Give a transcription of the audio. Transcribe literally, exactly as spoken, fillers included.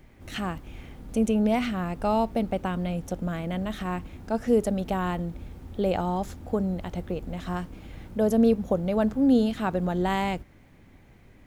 ค่ะจริงๆเนื้อหาก็เป็นไปตามในจดหมายนั้นนะคะก็คือจะมีการ lay off คุณอัฐกฤษนะคะโดยจะมีผลในวันพรุ่งนี้ค่ะเป็นวันแรก